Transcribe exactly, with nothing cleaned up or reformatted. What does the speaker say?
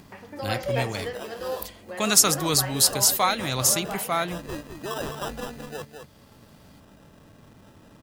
né, para o meu ego. Quando essas duas buscas falham, elas sempre falham,